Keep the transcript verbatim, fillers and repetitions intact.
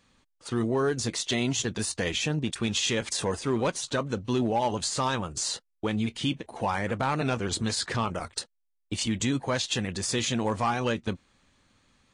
Through words exchanged at the station between shifts or through what's dubbed the blue wall of silence, when you keep quiet about another's misconduct. If you do question a decision or violate the